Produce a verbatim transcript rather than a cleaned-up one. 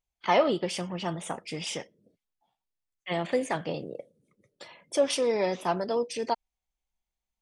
还有一个生活上的小知识，想要分享给你，就是咱们都知道